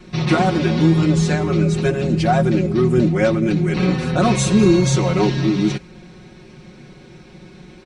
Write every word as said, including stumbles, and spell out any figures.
Driving and moving, sailing and spinning, jiving and grooving, wailing and winning. I don't snooze, so I don't lose.